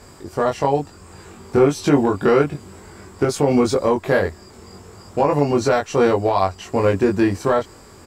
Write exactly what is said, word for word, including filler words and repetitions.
threshold. Those two were good. This one was okay. One of them was actually a watch when I did the threshold.